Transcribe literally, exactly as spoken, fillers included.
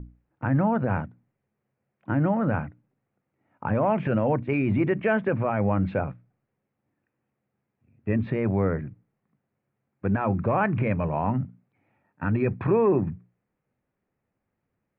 I know that. I know that. I also know it's easy to justify oneself. Didn't say a word. But now God came along and he approved